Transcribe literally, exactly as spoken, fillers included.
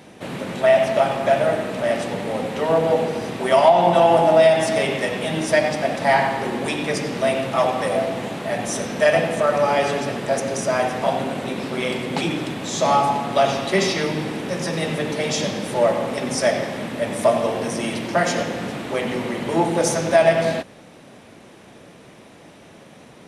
The plant's gotten better, the plants were more durable. We all know in the landscape that insects attack the weakest link out there, and synthetic fertilizers and pesticides ultimately create weak, soft, lush tissue that's an invitation for insect and fungal disease pressure. When you remove the synthetics,